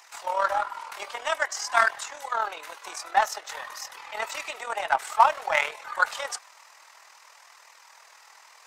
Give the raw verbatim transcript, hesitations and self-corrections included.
Florida. You can never start too early with these messages. And if you can do it in a fun way where kids